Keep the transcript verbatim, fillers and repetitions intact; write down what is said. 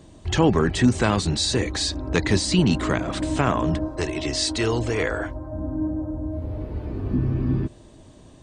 October two thousand six, the Cassini craft found that it is still there.